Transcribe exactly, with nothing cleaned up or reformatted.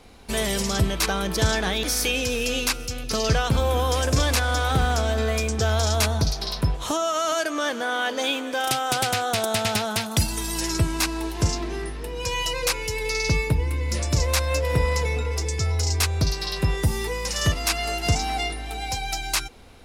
मैं मन तां जाना ही सी थोड़ा होर मना लैंदा होर मना लैंदा।